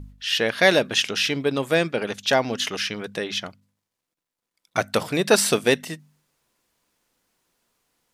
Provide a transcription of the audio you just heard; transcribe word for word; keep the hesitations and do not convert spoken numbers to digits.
שהחלה ב-שלושים בנובמבר אלף תשע מאות שלושים ותשע. התוכנית הסובייטית